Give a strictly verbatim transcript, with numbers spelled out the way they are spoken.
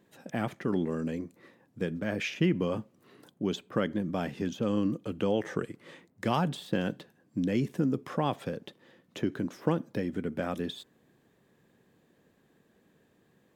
after learning that Bathsheba was pregnant by his own adultery. God sent Nathan the prophet to confront David about his